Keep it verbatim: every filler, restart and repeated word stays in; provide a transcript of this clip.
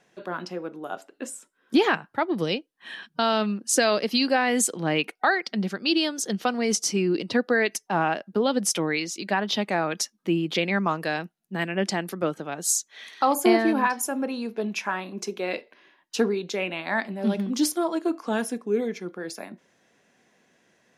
Bronte would love this. Yeah, probably. Um, so if you guys like art and different mediums and fun ways to interpret uh, beloved stories, you got to check out the Jane Eyre manga. nine out of ten for both of us. Also, and if you have somebody you've been trying to get to read Jane Eyre and they're mm-hmm. like, I'm just not like a classic literature person.